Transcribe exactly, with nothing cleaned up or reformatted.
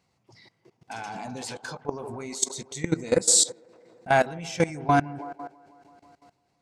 Uh, and there's a couple of ways to do this. Uh, let me show you one